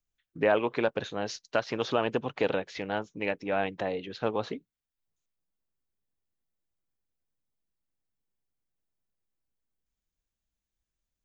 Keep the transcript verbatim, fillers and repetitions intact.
de algo que la persona está haciendo solamente porque reaccionas negativamente a ello. ¿Es algo así?